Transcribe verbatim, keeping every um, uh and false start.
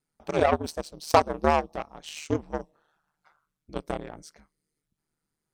prvého augusta som sadol do auta a šup ho do Talianska.